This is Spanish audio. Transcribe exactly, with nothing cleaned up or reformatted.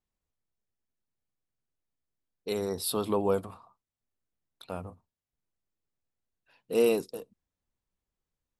Eso es lo bueno, claro. Eh,